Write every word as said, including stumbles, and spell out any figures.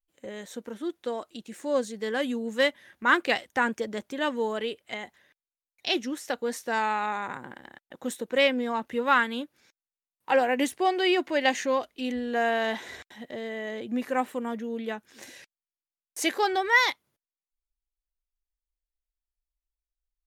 eh, soprattutto i tifosi della Juve, ma anche tanti addetti ai lavori, è, è giusta questa, questo premio a Piovani? Allora, rispondo io, poi lascio il, eh, il microfono a Giulia. Secondo me